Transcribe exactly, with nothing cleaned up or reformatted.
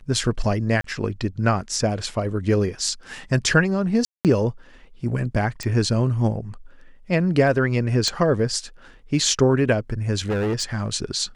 This reply naturally did not satisfy Virgilius, and turning on his heel, he went back to his own home, and gathering in his harvest, he stored it up in his various houses.